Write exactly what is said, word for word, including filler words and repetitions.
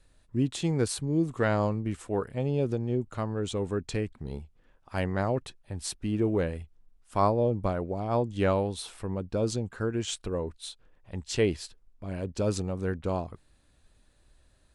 Reaching the smooth ground before any of the newcomers overtake me, I mount and speed away, followed by wild yells from a dozen Kurdish throats and chased by a dozen of their dogs.